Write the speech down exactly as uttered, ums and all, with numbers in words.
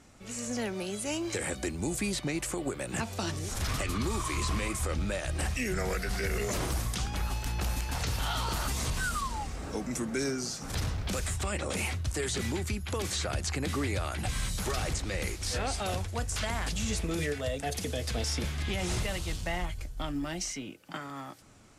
This isn't amazing? There have been movies made for women. Have fun. And movies made for men. You know what to do. Open for biz. But finally, there's a movie both sides can agree on. Bridesmaids. Uh-oh. What's that? Did you just move your leg? I have to get back to my seat. Yeah, you gotta get back on my seat. Uh...